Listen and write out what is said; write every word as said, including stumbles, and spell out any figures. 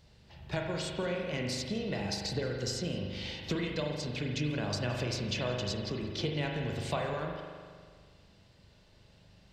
Pepper spray and ski masks there at the scene. Three adults and three juveniles now facing charges, including kidnapping with a firearm,